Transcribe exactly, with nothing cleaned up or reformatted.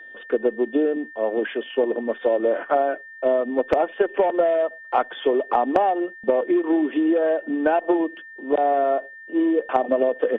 که بودیم آغوش صلح مصالحه، متاسفانه عکس العمل با این روحیه نبود و این حملات